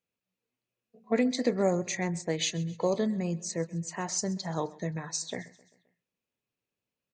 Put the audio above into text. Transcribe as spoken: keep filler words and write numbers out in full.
According to the Rowe translation, golden maidservants hasten to help their master.